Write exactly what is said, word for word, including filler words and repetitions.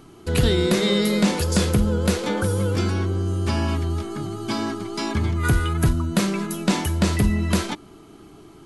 kriegt.